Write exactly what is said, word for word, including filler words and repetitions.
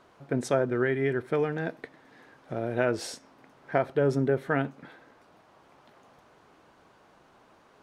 up inside the radiator filler neck. Uh, it has half dozen different